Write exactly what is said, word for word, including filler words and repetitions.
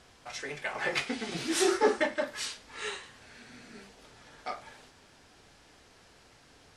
a strange comic.